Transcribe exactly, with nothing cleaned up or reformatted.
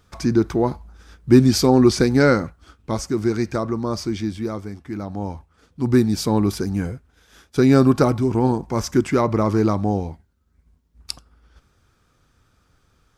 de toi. Bénissons le Seigneur, parce que véritablement ce Jésus a vaincu la mort. Nous bénissons le Seigneur. Seigneur, nous t'adorons parce que tu as bravé la mort.